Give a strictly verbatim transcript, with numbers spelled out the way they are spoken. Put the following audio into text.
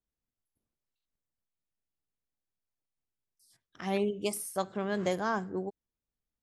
알겠어. 그러면 내가 요거